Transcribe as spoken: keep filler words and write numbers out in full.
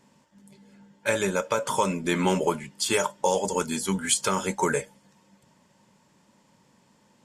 Elle est la patronne des membres du Tiers ordre des Augustins récollets.